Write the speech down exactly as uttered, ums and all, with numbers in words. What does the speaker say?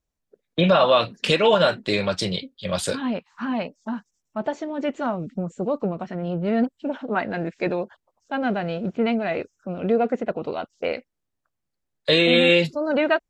今はケローナっていう街にいます。はい、はい。あ、私も実はもうすごく昔、にじゅうねんぐらい前なんですけど、カナダにいちねんぐらい、その留学してたことがあって、で、ええ、その留学